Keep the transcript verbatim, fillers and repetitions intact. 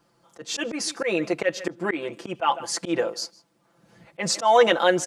that should be screened to catch debris and keep out mosquitoes. Installing an